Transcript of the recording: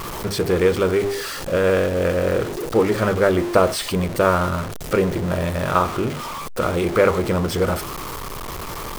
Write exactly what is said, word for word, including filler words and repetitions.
με τις εταιρείες, δηλαδή ε, πολλοί είχαν βγάλει touch κινητά πριν την ε, Apple, τα υπέροχα εκείνα με τις γραφές